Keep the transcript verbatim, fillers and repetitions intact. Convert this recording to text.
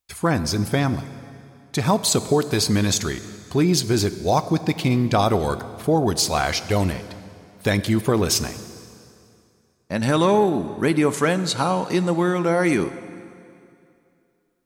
friends, and family. To help support this ministry, please visit walkwiththeking.org forward slash donate. Thank you for listening. And hello, radio friends, how in the world are you?